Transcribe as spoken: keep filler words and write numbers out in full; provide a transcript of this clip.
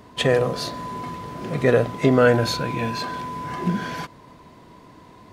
channels. I get an A minus, I guess.